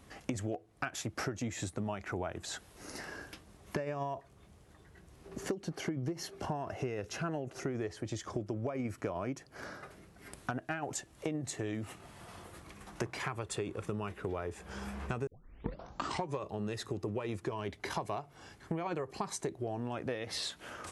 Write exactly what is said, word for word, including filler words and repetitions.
is what actually produces the microwaves. They are filtered through this part here, channeled through this, which is called the waveguide, and out into the cavity of the microwave. Now the cover on this, called the waveguide cover, can be either a plastic one like this,